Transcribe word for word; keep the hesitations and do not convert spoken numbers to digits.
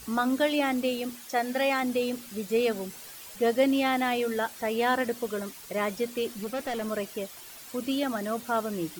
മംഗൾയാന്റെയും ചന്ദ്രയാന്റെയും വിജയവും ഗഗൻയാനായുള്ള തയ്യാറെടുപ്പുകളും രാജ്യത്തെ യുവതലമുറയ്ക്ക് പുതിയ മനോഭാവമേകി.